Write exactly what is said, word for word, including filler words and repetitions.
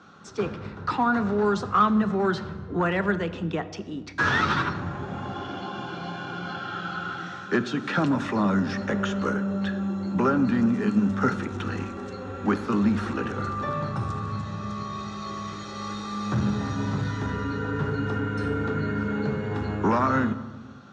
Carnivores, omnivores, whatever they can get to eat. It's a camouflage expert, blending in perfectly with the leaf litter. Large